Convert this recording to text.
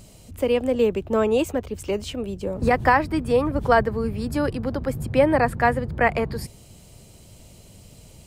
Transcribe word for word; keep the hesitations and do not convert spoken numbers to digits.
Царевна-лебедь, но о ней смотри в следующем видео. Я каждый день выкладываю видео и буду постепенно рассказывать про эту